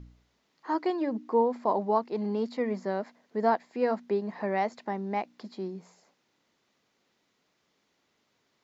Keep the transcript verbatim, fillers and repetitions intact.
how can you go for A walk in A nature reserve without fear of being harassed by MacRitchies